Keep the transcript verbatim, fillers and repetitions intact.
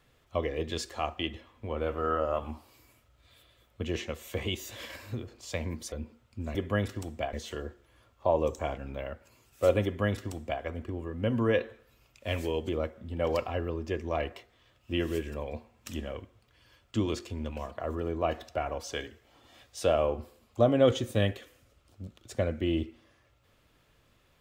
Okay, they just copied whatever um, Magician of Faith, same, same. It brings people back. It's your hollow pattern there. But I think it brings people back. I think people remember it and will be like, you know what, I really did like the original, you know, Duelist Kingdom arc. I really liked Battle City. So let me know what you think. It's going to be